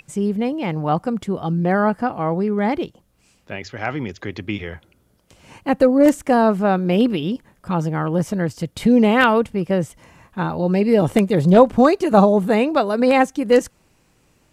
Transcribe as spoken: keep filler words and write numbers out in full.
This evening, and welcome to America, Are We Ready? Thanks for having me. It's great to be here. At the risk of uh, maybe causing our listeners to tune out because, uh, well, maybe they'll think there's no point to the whole thing, but let me ask you this.